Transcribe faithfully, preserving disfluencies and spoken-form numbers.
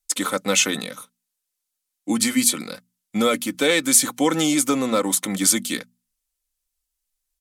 отношениях. Удивительно, но о Китае до сих пор не издано на русском языке.